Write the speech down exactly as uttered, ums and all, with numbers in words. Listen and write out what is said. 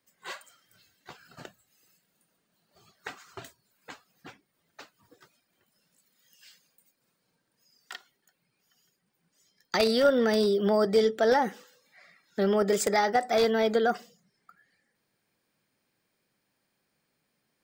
Ayun, may model pala. May model sa dagat. Ayun mga idol, oh.